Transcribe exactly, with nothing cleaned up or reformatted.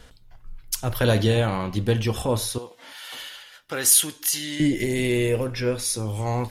Après la guerre, hein, Di Belgiojoso, Presutti et Rogers rentrent